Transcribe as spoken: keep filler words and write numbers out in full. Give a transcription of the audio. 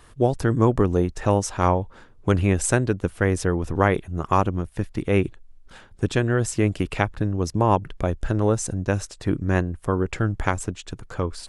Walter Moberly tells how, when he ascended the Fraser with Wright in the autumn of fifty-eight, the generous Yankee captain was mobbed by penniless and destitute men for return passage to the coast.